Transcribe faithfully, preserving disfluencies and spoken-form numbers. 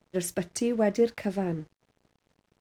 ysbyty wedi'r cyfan.